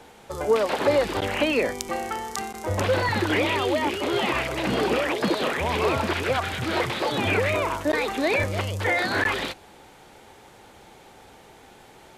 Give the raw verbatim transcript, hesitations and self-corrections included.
Well, this here. Yeah, well, yeah. Like this?